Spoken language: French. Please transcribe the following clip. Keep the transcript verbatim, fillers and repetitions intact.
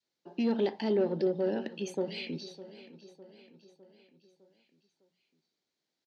Hurle alors d'horreur et s'enfuit.